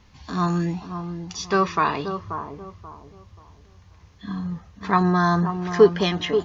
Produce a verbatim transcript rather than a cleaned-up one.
um, um, stir fry um, from um, food pantry.